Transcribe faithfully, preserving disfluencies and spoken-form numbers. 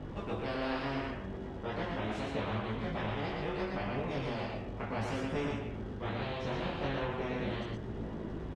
Tốc độ cao la. Và các bạn sẽ chọn những cái bài hát nếu các bạn muốn nghe nhạc hoặc là xem phim. Và nghe sẽ hát karaoke nhạc.